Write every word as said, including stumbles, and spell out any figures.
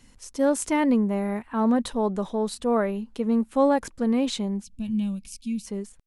Still standing there, Alma told the whole story, giving full explanations but no excuses.